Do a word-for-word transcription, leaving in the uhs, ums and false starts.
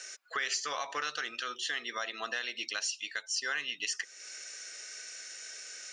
Questo ha portato all'introduzione di vari modelli di classificazione e di descrizione